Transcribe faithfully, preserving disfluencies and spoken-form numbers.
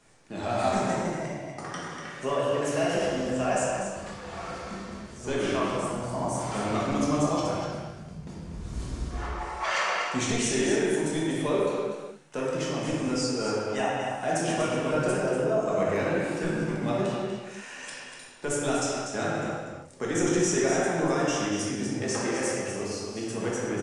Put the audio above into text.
Ja. So, ich bin jetzt fertig. Das heißt, sehr gut. Aus. Dann machen wir uns mal ins Aussteigen. Die Stichsäge funktioniert wie folgt. Darf ich dich schon mal bitten, das äh, ja. einzuspalten? Aber gerne. Mach ich. Das Blatt. Ja. Bei dieser Stichsäge einfach nur reinschieben. Es gibt diesen S G S-Verschluss. Nicht verwechseln.